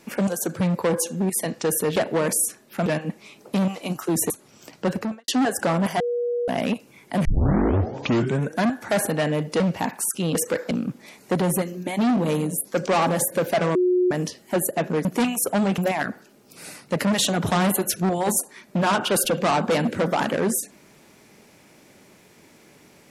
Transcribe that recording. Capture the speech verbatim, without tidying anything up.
from the Supreme Court's recent decision, get worse from an inclusive. But the Commission has gone ahead and an unprecedented impact scheme for him that is in many ways the broadest the federal government has ever. Things only come there. The Commission applies its rules not just to broadband providers,